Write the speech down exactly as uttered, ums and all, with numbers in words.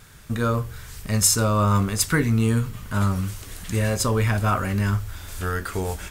ago, and so um, it's pretty new. Um, yeah, that's all we have out right now. Very cool.